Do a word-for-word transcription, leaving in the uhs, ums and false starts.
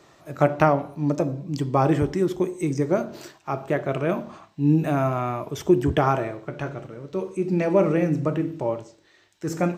इकट्ठा, मतलब जो बारिश होती है उसको एक जगह आप क्या कर रहे हो, आ, उसको जुटा रहे हो, इकट्ठा कर रहे हो। तो it never rains but it pores. तो इसका